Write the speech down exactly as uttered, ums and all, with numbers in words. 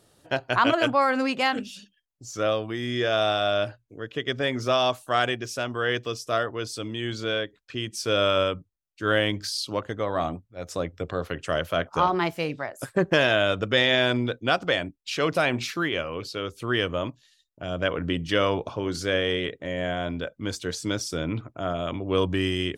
I'm looking forward to the weekend. So we, uh, we're kicking things off Friday, December eighth. Let's start with some music, pizza, drinks. What could go wrong? That's like the perfect trifecta. All my favorites. The band, not the band, Showtime Trio. So three of them. Uh, that would be Joe, Jose, and Mister Smithson um, will be